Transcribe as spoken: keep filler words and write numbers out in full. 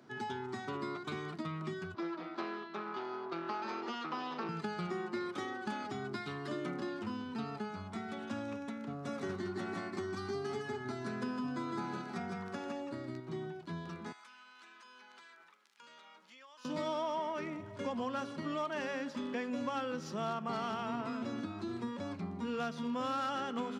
Como las flores que embalsaman las manos